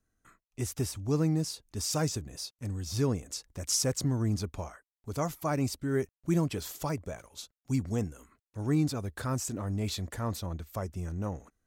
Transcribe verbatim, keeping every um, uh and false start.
It's this willingness, decisiveness, and resilience that sets Marines apart. With our fighting spirit, we don't just fight battles, we win them. Marines are the constant our nation counts on to fight the unknown.